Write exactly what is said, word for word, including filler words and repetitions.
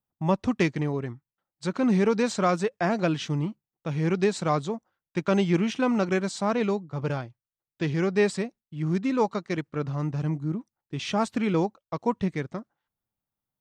मथ्थो टेकने ओरेम। ज़ैखन हेरोदेस राज़े ए गल शुनी त हेरोदेस राज़ो ते कने यरूशलेम नगरेरे सारे लोक घबराए। ते हेरोदेसे यहूदी लोकां केरे प्रधान धर्मगुरू ते शास्त्री लोक अकोट्ठे केरतां